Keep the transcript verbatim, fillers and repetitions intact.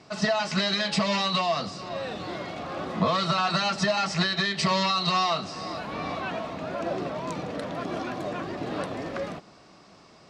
Asliydin Chavandoz. Bu Zardasti Asliydin Chavandoz.